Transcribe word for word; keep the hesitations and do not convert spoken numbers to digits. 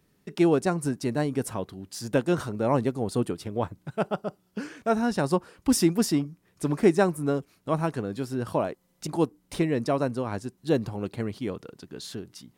给我这样子简单一个草图，直的跟横的，然后你就跟我收九千万。那他想说不行不行，怎么可以这样子呢？然后他可能就是后来经过天人交战之后，还是认同了 Karen Hill 的这个设计。